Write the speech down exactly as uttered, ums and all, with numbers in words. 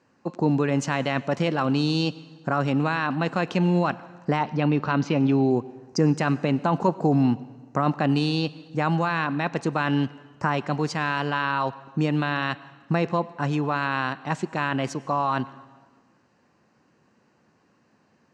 ควบคุมบริเวณชายแดนประเทศเหล่านี้เราเห็นว่าไม่ค่อยเข้มงวดและยังมีความเสี่ยงอยู่จึงจำเป็นต้องควบคุมพร้อมกันนี้ย้ำว่าแม้ปัจจุบันไทยกัมพูชาลาวเมียนมาไม่พบอหิวาแอฟริกาในสุกร